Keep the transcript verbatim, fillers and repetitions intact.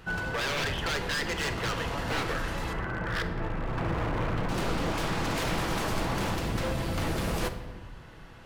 Priority strike package incoming. Over.